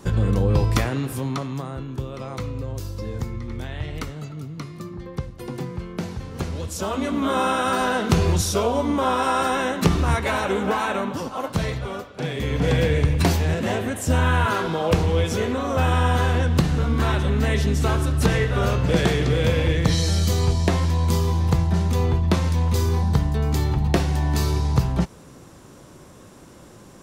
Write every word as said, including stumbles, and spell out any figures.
An oil can for my mind, but I'm not the man. What's on your mind? Well, so am mine. I gotta write them on a paper, baby. And every time, always in a line, the imagination starts to taper, baby.